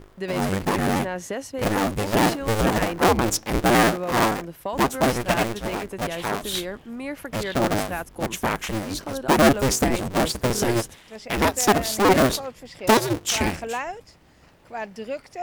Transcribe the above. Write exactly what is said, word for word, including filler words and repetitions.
De week na zes weken officieel ten einde. Voor bewoners van de Valkenburgstraat betekent het juist dat er weer meer verkeer door de straat komt. Die hadden de afgelopen tijd best gerust. Het was echt uh, een heel groot verschil. Qua geluid, qua drukte.